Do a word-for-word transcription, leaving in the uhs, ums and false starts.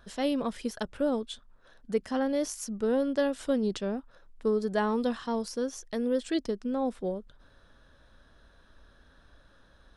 Fame of his approach, the colonists burned their furniture, pulled down their houses, and retreated northward.